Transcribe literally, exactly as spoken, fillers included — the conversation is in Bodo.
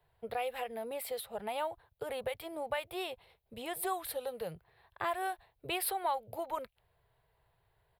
ड्राइभारनो मेसेज हरनायाव ओरैबायदि नुबाय दि बियो जौसो लोंदों आरो बे समाव गुबुन